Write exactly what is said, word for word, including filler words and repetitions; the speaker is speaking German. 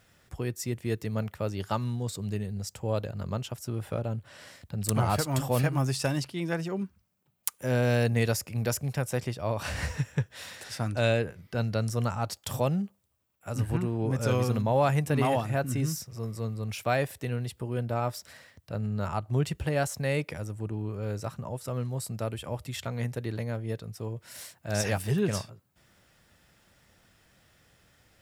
projiziert wird, den man quasi rammen muss, um den in das Tor der anderen Mannschaft zu befördern. Dann so eine Aber Art fährt man, Tron. Fährt man sich da nicht gegenseitig um? Äh, nee, das ging, das ging tatsächlich auch. Interessant. äh, dann, dann so eine Art Tron, also mhm, wo du äh, so wie so eine Mauer hinter Mauern. dir herziehst, mhm. so, so, so ein Schweif, den du nicht berühren darfst. Dann eine Art Multiplayer-Snake, also wo du äh, Sachen aufsammeln musst und dadurch auch die Schlange hinter dir länger wird und so. Äh, das ist ja, ja wild. Genau.